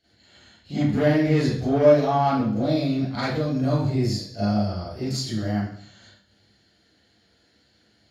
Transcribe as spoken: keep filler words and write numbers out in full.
He bring his boy on Wayne. I don't know his uh, Instagram.